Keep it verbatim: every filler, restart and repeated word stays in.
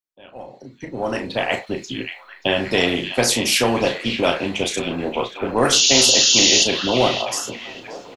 people want to interact with you. And the questions show that people are interested in your work. The worst case actually is if no one asks them.